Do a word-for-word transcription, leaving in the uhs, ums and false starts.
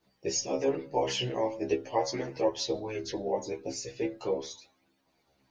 The southern portion of the department drops away towards the Pacific coast.